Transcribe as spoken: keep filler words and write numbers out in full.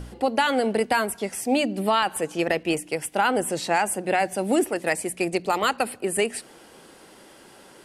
По данным британских СМИ, двадцать европейских стран и США собираются выслать российских дипломатов из-за их